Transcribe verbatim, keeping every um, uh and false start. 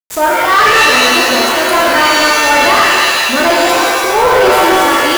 सरकारले भनेको भ्रष्टाचार बारेमा पढ्दा मलाई यस्तो रिस उठ्छ कि